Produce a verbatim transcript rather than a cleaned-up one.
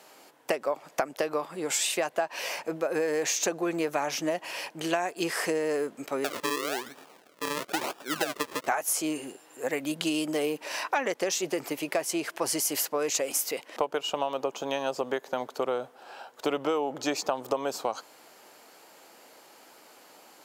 tego, tamtego już świata, szczególnie ważne dla ich, powiedzmy, identyfikacji religijnej, ale też identyfikacji ich pozycji w społeczeństwie. Po pierwsze mamy do czynienia z obiektem, który, który był gdzieś tam w domysłach